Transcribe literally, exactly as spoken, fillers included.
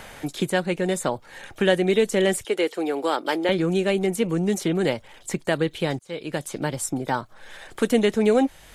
기자회견에서 블라디미르 젤렌스키 대통령과 만날 용의가 있는지 묻는 질문에 즉답을 피한 채 이같이 말했습니다. 푸틴 대통령은